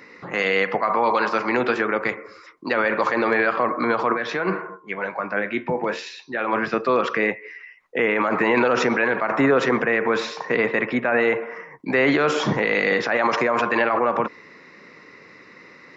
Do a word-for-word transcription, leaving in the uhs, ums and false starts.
Eh, poco a poco con estos minutos yo creo que ya voy a ir cogiendo mi mejor, mi mejor versión. Y bueno, en cuanto al equipo, pues ya lo hemos visto todos, que eh, manteniéndonos siempre en el partido, siempre pues eh, cerquita de, de ellos, eh, sabíamos que íbamos a tener alguna oportunidad